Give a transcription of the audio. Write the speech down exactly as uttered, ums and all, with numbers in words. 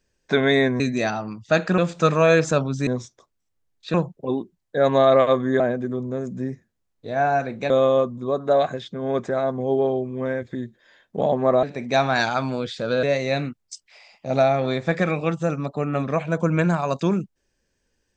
مين؟ يا عم فاكره شفت الريس ابو زيد يا اسطى. شو؟ والله يا نهار ابيض يعني دول الناس دي. يا رجاله آه، الواد ده وحش نموت يا عم، هو وموافي وعمر عبد. الجامعه يا عم والشباب دي ايام. يا لهوي، فاكر الغرزه لما كنا بنروح ناكل منها على طول.